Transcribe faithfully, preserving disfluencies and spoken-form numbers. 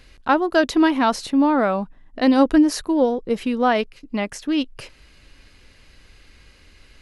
I will go to my house tomorrow and open the school, if you like, next week.